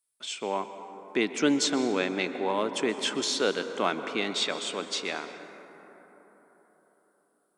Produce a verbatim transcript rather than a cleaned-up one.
说被尊称为美国最出色的短篇小说家。